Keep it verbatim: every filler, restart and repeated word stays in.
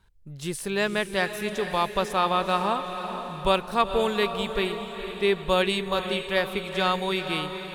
जिसलै में टैक्सी च बापस आवा दा हा, बरखा पौन लगी पेई ते बड़ी मती ट्रैफिक जाम होई गेई।